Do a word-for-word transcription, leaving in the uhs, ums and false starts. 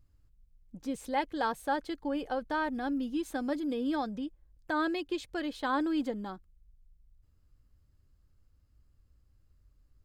जिसलै क्लासा च कोई अवधारणा मिगी समझ नेईं औंदी तां में किश परेशान होई जन्नां।